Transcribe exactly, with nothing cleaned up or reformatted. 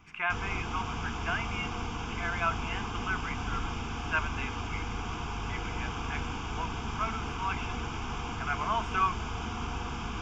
This cafe is open for dine-in, carry-out, and delivery services seven days a week. We have excellent local produce selection, and I would also